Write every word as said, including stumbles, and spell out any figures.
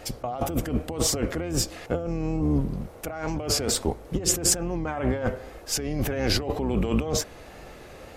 Atât cât poți să crezi în Traian Băsescu este să nu meargă să intre în jocul lui Dodon.